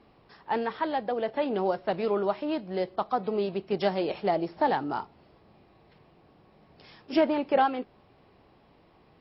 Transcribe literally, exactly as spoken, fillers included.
أن حل الدولتين هو السبيل الوحيد للتقدم باتجاه إحلال السلام. مشاهدينا الكرام